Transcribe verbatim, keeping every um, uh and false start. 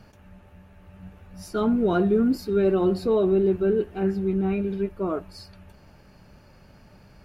Some volumes were also available as vinyl records.